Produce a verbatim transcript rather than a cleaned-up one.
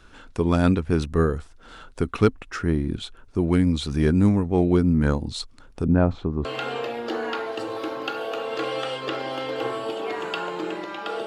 the land of his birth, the clipped trees, the wings of the innumerable windmills, the nests of the